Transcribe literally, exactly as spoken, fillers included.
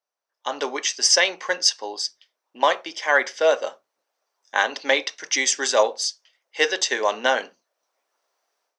under which the same principles might be carried further and made to produce results hitherto unknown.